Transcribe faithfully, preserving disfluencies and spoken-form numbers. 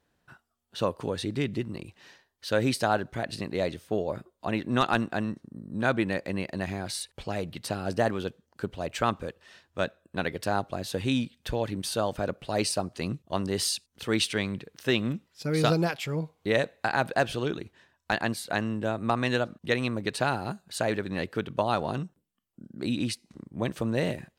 So, of course, he did, didn't he? So he started practicing at the age of four. On his, not, and, and nobody in the, in, the, in the house played guitar. His dad was a, could play trumpet, but not a guitar player. So he taught himself how to play something on this three-stringed thing. So he was so, a natural? Yeah, ab- absolutely. And and, and uh, Mum ended up getting him a guitar, saved everything they could to buy one. He, he went from there.